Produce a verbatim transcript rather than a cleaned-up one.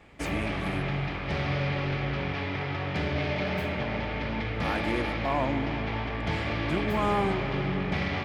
I give all the one